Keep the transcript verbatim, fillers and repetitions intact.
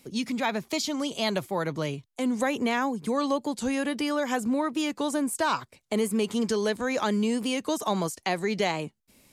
you can drive efficiently and affordably. And right now, your local Toyota dealer has more vehicles in stock and is making delivery on new vehicles almost every day.